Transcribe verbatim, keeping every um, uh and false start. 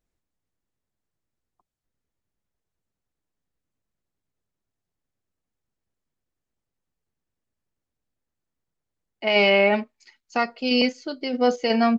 É, só que isso de você não